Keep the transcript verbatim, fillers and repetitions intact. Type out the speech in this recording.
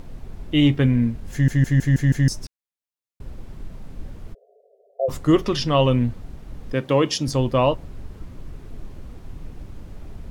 eben ist. Auf Gürtelschnallen der deutschen Soldaten